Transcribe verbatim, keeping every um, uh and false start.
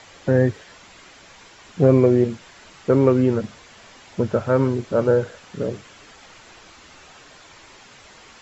ماشي. يلا بينا. يلا بينا. متحمس على. يلا.